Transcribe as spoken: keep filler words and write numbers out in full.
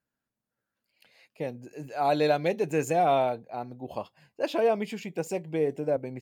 כן, ד ד ללמד את זה, זה ה המגוחך. זה שהיה מישהו שהתעסק ב אתה יודע, במ